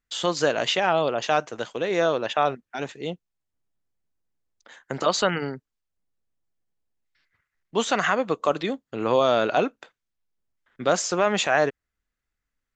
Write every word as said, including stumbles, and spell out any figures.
صوت زي الأشعة والأشعة التداخلية والأشعة اللي مش عارف ايه. انت اصلا، بص انا حابب الكارديو اللي هو القلب، بس بقى مش عارف.